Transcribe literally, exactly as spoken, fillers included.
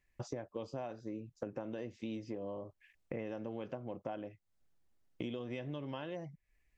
hacía cosas así, saltando edificios, eh, dando vueltas mortales. Y los días normales